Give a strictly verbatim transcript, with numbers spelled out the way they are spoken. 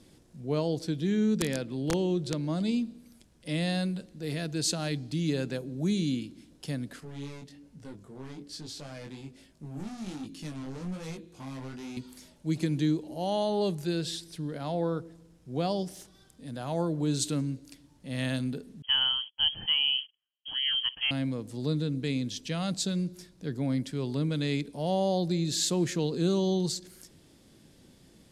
well-to-do, they had loads of money, and they had this idea that we can create the great society, we can eliminate poverty, we can do all of this through our wealth and our wisdom. And time of Lyndon Baines Johnson, they're going to eliminate all these social ills.